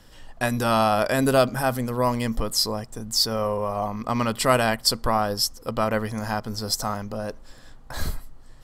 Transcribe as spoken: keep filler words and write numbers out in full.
and uh, ended up having the wrong input selected. So um, I'm gonna try to act surprised about everything that happens this time, but